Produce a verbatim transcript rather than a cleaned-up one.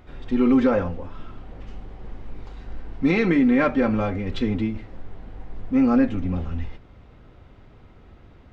ဒီလိုလုပ်ကြရအောင်ကွာမင်းအမေနဲ့ကပြန်မလာခင်အချိန်ထိမင်းငါနဲ့တူဒီမှာလာနေ